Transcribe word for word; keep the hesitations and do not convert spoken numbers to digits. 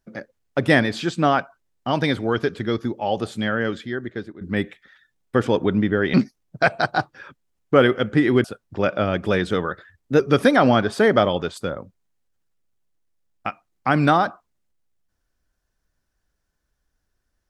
again, it's just not, I don't think it's worth it to go through all the scenarios here because it would make, first of all, it wouldn't be very, but it, it would gla- uh, glaze over. The, the thing I wanted to say about all this, though, I, I'm not,